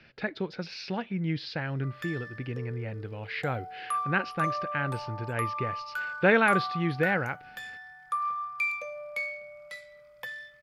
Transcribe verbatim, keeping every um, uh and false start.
Tech Talks has a slightly new sound and feel at the beginning and the end of our show, and that's thanks to Anderson, today's guests. They allowed us to use their app